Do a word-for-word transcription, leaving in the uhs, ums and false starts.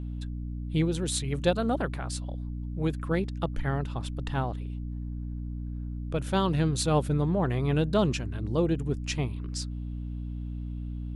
he was received at another castle with great apparent hospitality, but found himself in the morning in a dungeon and loaded with chains.